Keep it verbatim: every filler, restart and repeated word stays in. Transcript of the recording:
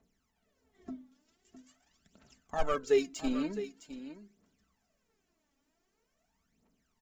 Proverbs eighteen.